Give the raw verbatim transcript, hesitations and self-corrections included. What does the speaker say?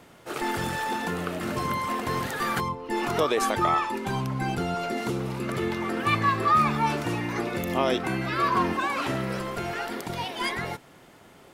どうでしたか？はい。